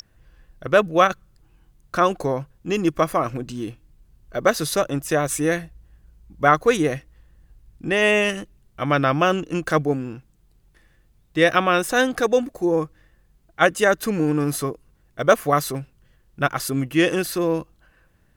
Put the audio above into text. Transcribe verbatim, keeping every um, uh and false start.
ɛbɛboa kankɔ ne nipa fa ahodie, ɛbɛsosɔ nteaseɛ. Baako yɛ ne amanaman nkabom. Deɛ amansan nkabom kuo agye ato mu no nso ɛbɛfoa so, na asomdwie nso